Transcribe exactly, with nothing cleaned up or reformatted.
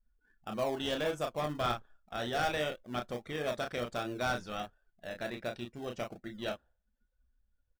ambao ulieleza kwamba uh, yale matokeo yatakayotangazwa uh, katika kituo cha kupigia